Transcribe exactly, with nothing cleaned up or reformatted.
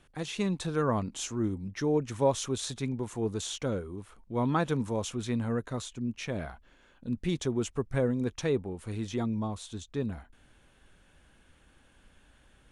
As she entered her aunt's room, George Voss was sitting before the stove, while Madame Voss was in her accustomed chair, and Peter was preparing the table for his young master's dinner.